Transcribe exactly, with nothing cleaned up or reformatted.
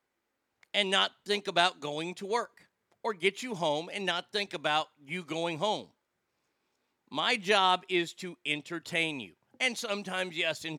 and not think about going to work, or get you home and not think about you going home. My job is to entertain you. And sometimes, yes, in-